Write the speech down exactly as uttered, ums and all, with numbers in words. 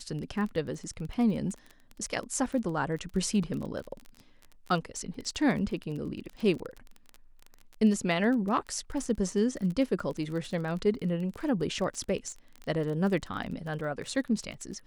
and the captive as his companions, the scout suffered the latter to precede him a little, Uncas in his turn taking the lead of Heyward. In this manner, rocks, precipices, and difficulties were surmounted in an incredibly short space, that at another time, and under other circumstances,